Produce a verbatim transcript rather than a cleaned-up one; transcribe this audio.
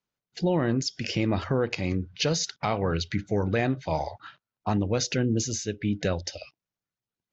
Florence became a hurricane just hours before landfall on the western Mississippi Delta.